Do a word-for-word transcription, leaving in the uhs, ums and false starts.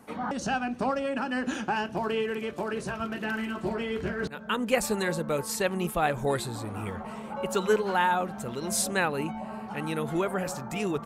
forty-seven, forty-eight hundred, and forty-eight to get forty-seven, mid down in a forty-eight. Now, I'm guessing there's about seventy-five horses in here. It's a little loud, it's a little smelly, and you know, whoever has to deal with